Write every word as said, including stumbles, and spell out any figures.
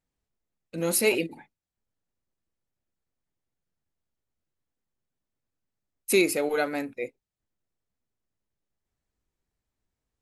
No sé, y- sí, seguramente.